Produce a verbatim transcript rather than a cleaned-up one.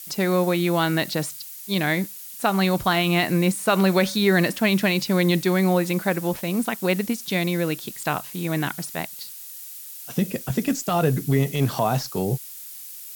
twenty-two, or were you one that just, you know, suddenly you're playing it and this suddenly we're here and it's twenty twenty-two and you're doing all these incredible things? Like, where did this journey really kickstart for you in that respect? I think I think it started in high school.